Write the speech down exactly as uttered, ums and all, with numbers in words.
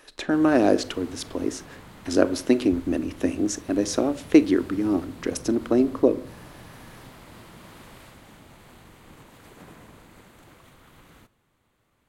to turn my eyes toward this place, as I was thinking of many things, and I saw a figure beyond, dressed in a plain cloak.